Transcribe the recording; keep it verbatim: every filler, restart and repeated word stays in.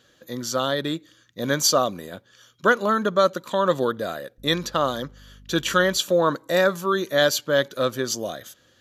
anxiety, and insomnia, Brent learned about the carnivore diet in time to transform every aspect of his life.